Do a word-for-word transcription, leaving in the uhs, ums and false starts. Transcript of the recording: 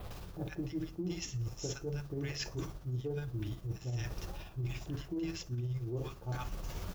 Activities in certain places could even be exempt, with fifties being welcome.